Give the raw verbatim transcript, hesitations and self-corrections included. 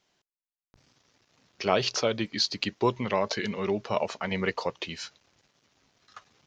Gleichzeitig ist die Geburtenrate in Europa auf einem Rekordtief.